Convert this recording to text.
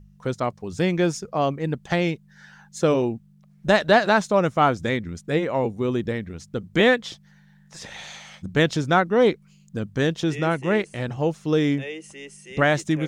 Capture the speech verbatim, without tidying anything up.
Kristaps Porzingis um, in the paint. So that that that starting five is dangerous. They are really dangerous. The bench, the bench is not great. The bench is this not great, is, and hopefully Brad Stevens